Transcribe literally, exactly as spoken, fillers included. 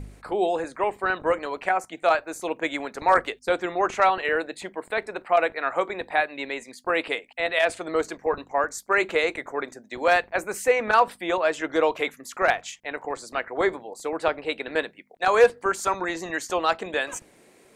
Cool, his girlfriend Brooke Nowakowski thought this little piggy went to market. So through more trial and error, the two perfected the product and are hoping to patent the amazing spray cake. And as for the most important part, spray cake, according to the duet, has the same mouthfeel as your good old cake from scratch. And of course it's microwavable, so we're talking cake in a minute, people. Now if, for some reason, you're still not convinced,